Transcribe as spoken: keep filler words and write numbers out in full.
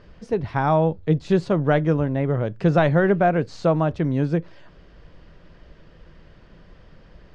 Said how it's just a regular neighborhood because I heard about it so much in music.